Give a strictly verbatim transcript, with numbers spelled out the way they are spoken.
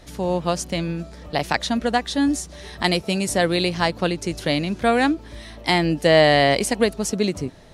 for hosting live action productions, and I think it's a really high quality training program, and uh, it's a great possibility.